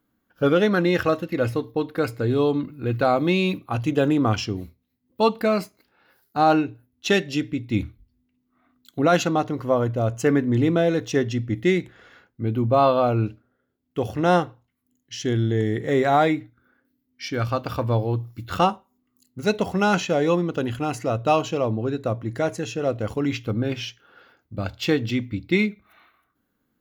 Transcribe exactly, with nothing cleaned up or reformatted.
חברים, אני החלטתי לעשות פודקאסט היום, לטעמי עתידני משהו. פודקאסט על צ'אט ג'י פי טי. אולי שמעתם כבר את הצמד מילים האלה, צ'אט ג'י פי טי. מדובר על תוכנה של איי איי שאחת החברות פיתחה. וזו תוכנה שהיום אם אתה נכנס לאתר שלה או מוריד את האפליקציה שלה, אתה יכול להשתמש בצ'אט ג'י פי טי.